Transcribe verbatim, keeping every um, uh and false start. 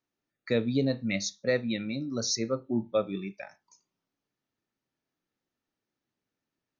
que havien admès prèviament la seva culpabilitat.